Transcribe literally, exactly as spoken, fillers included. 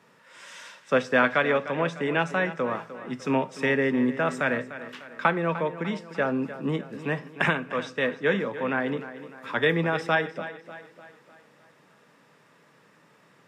そして明かりを灯していなさいとはいつも聖霊に満たされ、神の子クリスチャンにですねとして良い行いに励みなさいと